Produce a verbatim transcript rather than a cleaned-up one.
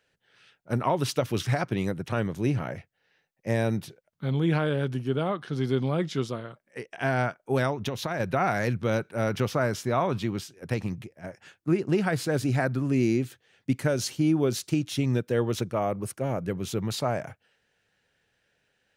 And all this stuff was happening at the time of Lehi. And and Lehi had to get out because he didn't like Josiah. Uh, well, Josiah died, but uh, Josiah's theology was taking... Uh, Le Lehi says he had to leave because he was teaching that there was a God with God. There was a Messiah.